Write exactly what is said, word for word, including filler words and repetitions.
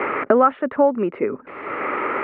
Elisha told me to.